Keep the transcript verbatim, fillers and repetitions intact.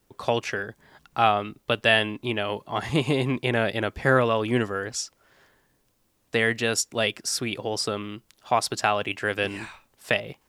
culture. Um, but then, you know, in, in a in a parallel universe, they're just like sweet, wholesome, hospitality-driven yeah. fae.